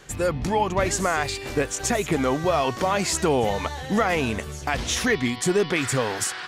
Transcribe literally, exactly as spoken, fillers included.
The Broadway smash that's taken the world by storm. Rain, a tribute to the Beatles.